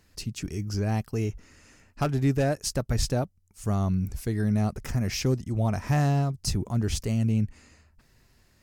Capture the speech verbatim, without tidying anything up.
teach you exactly how to do that step by step, from figuring out the kind of show that you want to have to understanding